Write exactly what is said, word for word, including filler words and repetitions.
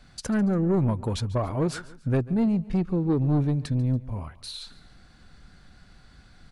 This time a rumor got about that many people were moving to new parts.